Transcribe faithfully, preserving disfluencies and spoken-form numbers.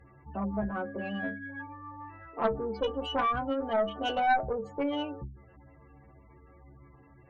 हम बनाते हैं। और पीछे जो शान है नेशनल है, उससे